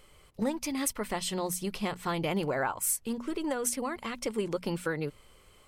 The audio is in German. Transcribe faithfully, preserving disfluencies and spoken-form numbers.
LinkedIn has professionals you can't find anywhere else, including those who aren't actively looking for a new